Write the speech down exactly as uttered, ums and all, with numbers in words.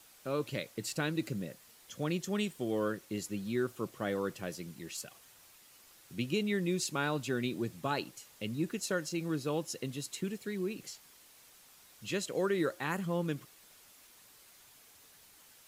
Okay, it's time to commit. twenty twenty-four is the year for prioritizing yourself. Begin your new smile journey with Byte, and you could start seeing results in just two to three weeks. Just order your at-home and